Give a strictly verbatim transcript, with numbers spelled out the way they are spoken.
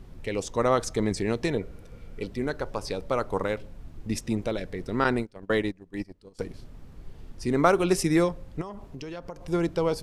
que los quarterbacks que mencioné no tienen. Él tiene una capacidad para correr distinta a la de Peyton Manning, Tom Brady, Drew Brees y todos ellos. Sin embargo, él decidió, no, yo ya a partir de ahorita voy a